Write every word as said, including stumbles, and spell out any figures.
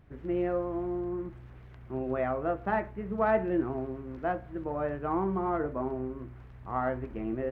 Snail. Well, the fact is widely known that the boys on Marylebone are the gamest